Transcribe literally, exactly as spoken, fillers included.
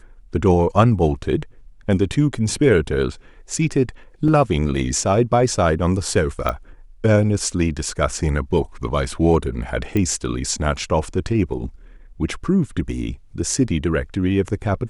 The door unbolted, and the two conspirators, seated lovingly side by side on the sofa, earnestly discussing a book the Vice Warden had hastily snatched off the table, which proved to be the city directory of the capital